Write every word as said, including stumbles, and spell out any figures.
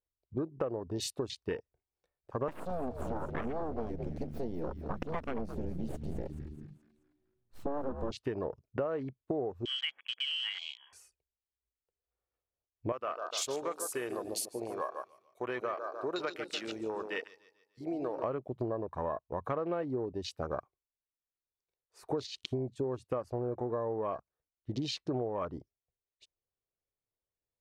ブッダの弟子として正しい道を歩んでいく決意を明らかにする儀式です。僧侶としての第一歩を踏みます。まだ小学生の息子にはこれがどれだけ重要で意味のあることなのかはわからないようでしたが、少し緊張したその横顔は凛々しくもあり、